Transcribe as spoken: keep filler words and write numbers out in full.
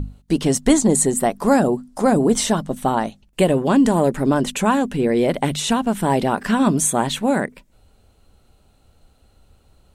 Because businesses that grow, grow with Shopify. Get a one dollar per month trial period at shopify dot com slash work.